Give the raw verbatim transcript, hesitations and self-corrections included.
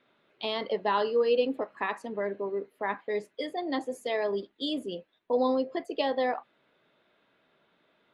And evaluating for cracks and vertical root fractures isn't necessarily easy, but when we put together